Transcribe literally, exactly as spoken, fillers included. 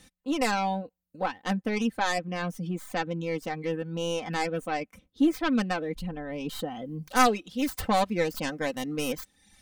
you know, what? I'm thirty-five now, so he's seven years younger than me. And I was like, he's from another generation. Oh, he's twelve years younger than me.